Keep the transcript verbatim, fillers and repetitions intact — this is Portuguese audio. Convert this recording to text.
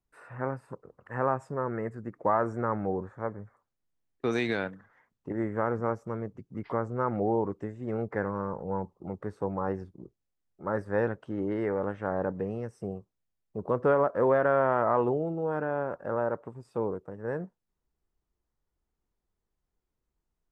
Relacion- Relacionamento de quase namoro, sabe? Tô ligado. Tive vários relacionamentos de, de quase namoro. Teve um que era uma, uma, uma pessoa mais, mais velha que eu, ela já era bem assim. Enquanto ela, eu era aluno, era, ela era professora, tá entendendo?